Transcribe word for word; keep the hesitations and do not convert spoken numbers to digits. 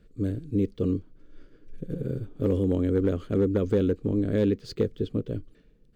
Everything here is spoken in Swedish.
med nitton eller hur många vi blir. Vi blir väldigt många. Jag är lite skeptisk mot det.